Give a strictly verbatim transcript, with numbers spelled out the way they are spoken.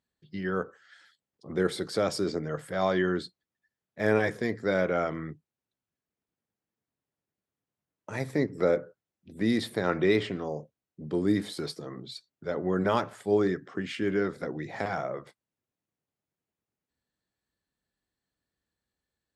hear their successes and their failures. And I think that um, I think that these foundational belief systems that we're not fully appreciative that we have